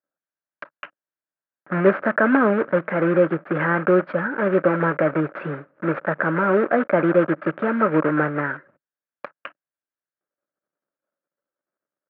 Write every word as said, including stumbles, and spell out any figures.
Mister Kamau aikarire gĩtĩ handũ nja agĩthoma ngathĩti. Mister Kamau aikarire gĩtĩ kĩa magũrũ mana.